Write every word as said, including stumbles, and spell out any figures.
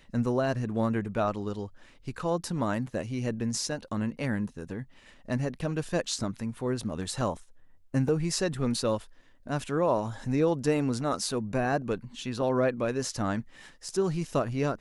and the lad had wandered about a little, he called to mind that he had been sent on an errand thither, and had come to fetch something for his mother's health. And though he said to himself, "After all, the old dame was not so bad, but she's all right by this time," still he thought he ought